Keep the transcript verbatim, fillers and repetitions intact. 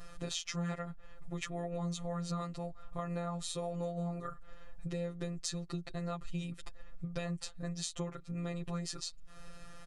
The strata, which were once horizontal, are now so no longer. They have been tilted and upheaved, bent and distorted in many places.